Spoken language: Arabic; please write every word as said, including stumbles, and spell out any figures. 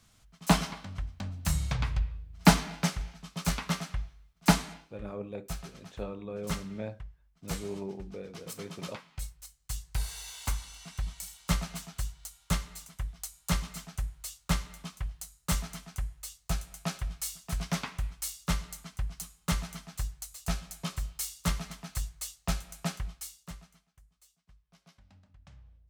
فأنا هاقول لك إن شاء الله يومًا ما نزور ب ب بيت الأقصى.